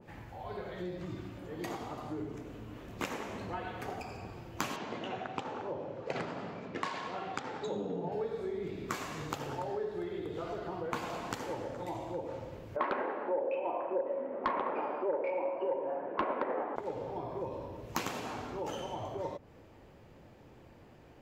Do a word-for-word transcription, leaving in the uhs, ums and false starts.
All your energy, energy, that's good. Right. Right. Go. Right. Go. Always ready. Always ready. It doesn't come very fast. Go. Come on. Go. Go. Come on. Go. Go. Come on. Go. Go. Come on. Go. Go. Come on. Go.